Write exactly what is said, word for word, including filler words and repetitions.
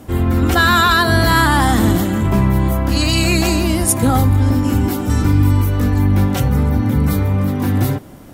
My life is complete.